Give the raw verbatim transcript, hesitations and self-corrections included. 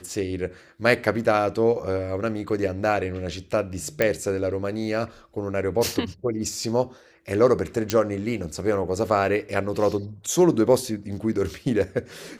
Sale, ma è capitato eh, a un amico di andare in una città dispersa della Romania con un aeroporto piccolissimo e loro per tre giorni lì non sapevano cosa fare e hanno trovato solo due posti in cui dormire.